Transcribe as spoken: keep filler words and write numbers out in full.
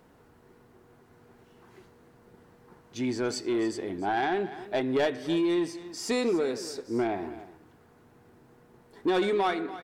Jesus is a man, and yet he is sinless man. Now you might